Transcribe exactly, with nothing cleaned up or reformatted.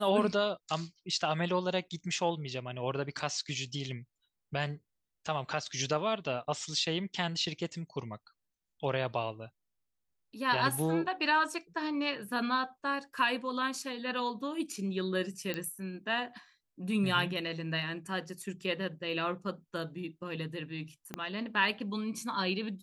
orada am- işte ameli olarak gitmiş olmayacağım. Hani orada bir kas gücü değilim. Ben tamam, kas gücü de var da asıl şeyim kendi şirketimi kurmak. Oraya bağlı. Ya Yani bu aslında birazcık da hani zanaatlar kaybolan şeyler olduğu için yıllar içerisinde Hı dünya hı, genelinde, yani sadece Türkiye'de değil Avrupa'da da büyük, böyledir büyük ihtimalle. Hani belki bunun için ayrı bir